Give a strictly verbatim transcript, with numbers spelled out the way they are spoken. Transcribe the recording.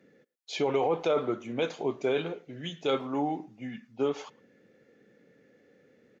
Sur le retable du maître-autel, huit tableaux du d'œuvres.